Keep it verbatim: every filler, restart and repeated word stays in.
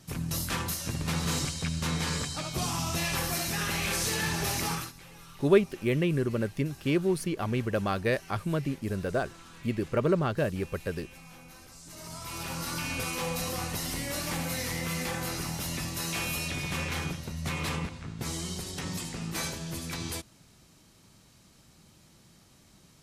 Kuwait எண்ணெய் நிறுவனத்தின் KOC அமைவிடமாக Ahmadi இருந்ததால் இது பிரபலமாக அறியப்பட்டது.